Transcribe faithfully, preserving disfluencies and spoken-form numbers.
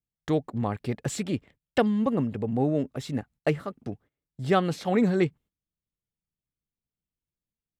Stock market ꯑꯁꯤꯒꯤ ꯇꯝꯕ ꯉꯝꯗꯕ ꯃꯑꯣꯡ ꯑꯁꯤꯅ ꯑꯩꯍꯥꯛꯄꯨ ꯌꯥꯝꯅ ꯁꯥꯎꯅꯤꯡꯍꯜꯂꯤ ꯫